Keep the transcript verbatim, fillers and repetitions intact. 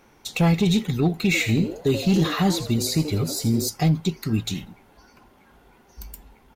Strategic location, the hill has been settled since antiquity.